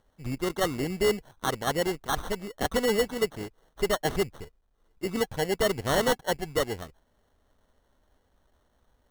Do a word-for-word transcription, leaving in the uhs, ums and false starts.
ভিতরকার লেনদেন আর বাজারের কারসাজি এখনো হয়ে চলেছে, সেটা অসহ্য। এগুলো ক্ষমতার ভয়ানক অপব্যবহার।